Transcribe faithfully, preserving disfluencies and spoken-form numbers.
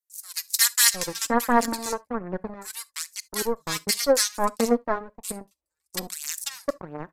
സുരക്ഷാ കാരണങ്ങളൊക്കെ ഉള്ളതിനാൽ ഒരു ബജറ്റ് ഹോട്ടലിൽ താമസിക്കാൻ എനിക്ക് പ്രയാസം.